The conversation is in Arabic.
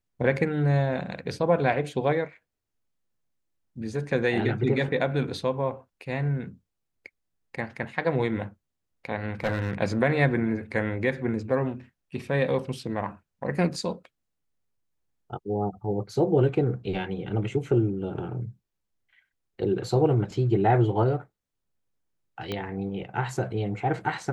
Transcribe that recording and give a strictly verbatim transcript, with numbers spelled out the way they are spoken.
ولكن آه، إصابة للاعب صغير بالذات كده زي انا جافي فاكر. جافي قبل الإصابة كان كان كان حاجة مهمة. كان كان أسبانيا بالن- كان جافي بالنسبة لهم كفاية أوي في نص الملعب ولكن اتصاب. هو هو اتصاب، ولكن يعني انا بشوف ال- الاصابه لما تيجي اللاعب صغير، يعني احسن، يعني مش عارف احسن